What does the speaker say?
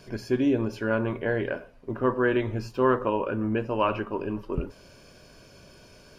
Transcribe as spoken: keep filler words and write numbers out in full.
the city and the surrounding area, incorporating historical and mythological influences.